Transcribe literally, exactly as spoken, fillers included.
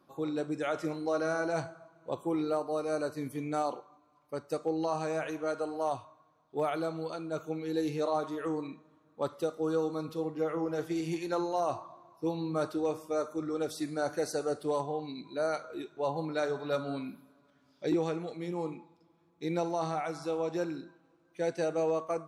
وكل بدعة ضلالة وكل ضلالة في النار. فاتقوا الله يا عباد الله، واعلموا أنكم إليه راجعون، واتقوا يوما ترجعون فيه إلى الله ثم توفى كل نفس ما كسبت وهم لا, وهم لا يظلمون. أيها المؤمنون، إن الله عز وجل كتب وقدر